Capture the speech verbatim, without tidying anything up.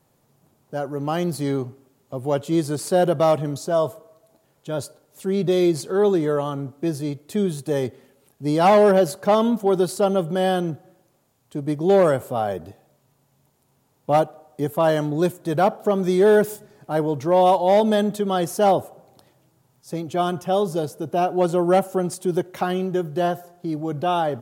That reminds you of what Jesus said about himself just three days earlier on Busy Tuesday. The hour has come for the Son of Man to be glorified. But if I am lifted up from the earth, I will draw all men to myself. Saint John tells us that that was a reference to the kind of death he would die.